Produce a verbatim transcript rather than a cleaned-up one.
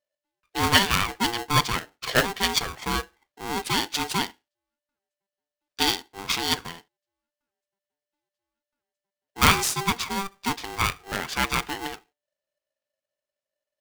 因而我的国家谈天想说无罪之罪。第五十一回，南司的车就停在二沙家对面。